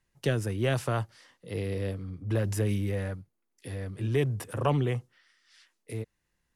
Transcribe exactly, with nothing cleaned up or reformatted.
زي يافا، بلاد زي الليد الرملة،